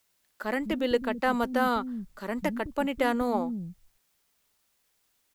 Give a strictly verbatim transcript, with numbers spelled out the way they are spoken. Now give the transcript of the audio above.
Current bill கட்டாம தான் கரண்ட்ட cut பண்ணிட்டானோ?